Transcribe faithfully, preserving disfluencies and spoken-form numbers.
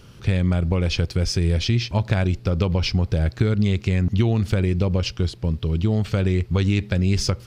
helyen már balesetveszélyes is, akár itt a Dabas Motel környékén, Gyón felé, Dabas központtól Gyón felé, vagy éppen észak